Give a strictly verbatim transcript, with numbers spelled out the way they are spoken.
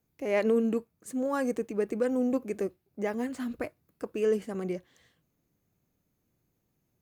kayak nunduk semua gitu, tiba-tiba nunduk gitu. Jangan sampai kepilih sama dia.